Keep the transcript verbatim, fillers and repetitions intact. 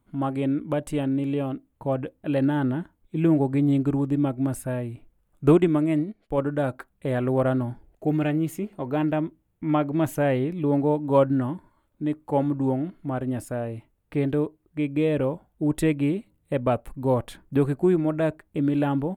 magin Batian-Nilon kod Lenana, iluongo gi nying ruodhi mag Maasai. Dhoudi mang'eny pod odak e alworano. Kuom ranyisi, oganda mag Maasai luongo godno ni "kom duong' mar Nyasaye", kendo gigero utegi e bath got. Jo-Kikuyu modak e milambo